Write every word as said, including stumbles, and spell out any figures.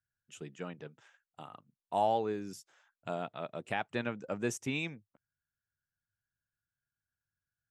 eventually joined him. Um, All is uh, a, a captain of, of this team.